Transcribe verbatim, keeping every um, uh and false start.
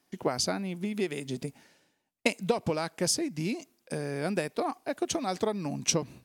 qua, sani, vivi e vegeti. E dopo la acca sei D eh, hanno detto, no, ecco c'è un altro annuncio.